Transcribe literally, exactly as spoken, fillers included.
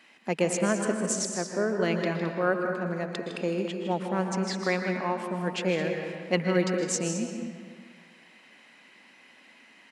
"I guess not," said Missus Pepper, laying down her work and coming up to the cage, while Phronsie, scrambling off from her chair, then hurried to the scene.